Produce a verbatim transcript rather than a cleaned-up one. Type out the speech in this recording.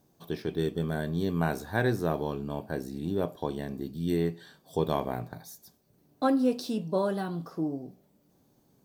شده به معنی مظهر زوال ناپذیری و پایندگی خداوند هست. آن یکی بالم کو